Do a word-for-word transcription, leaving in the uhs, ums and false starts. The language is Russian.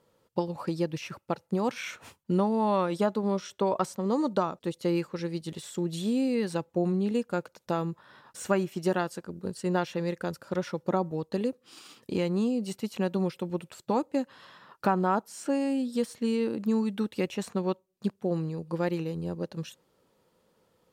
плохо едущих партнерш. Но я думаю, что основному да. То есть их уже видели судьи, запомнили, как-то там свои федерации, как бы и наши американские, хорошо поработали. И они действительно, я думаю, что будут в топе. Канадцы, если не уйдут, я, честно, вот не помню, говорили они об этом, что